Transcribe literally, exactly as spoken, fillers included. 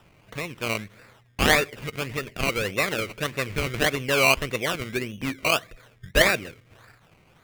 come from our, from him, our runners come from him having no offensive linemen getting beat up badly.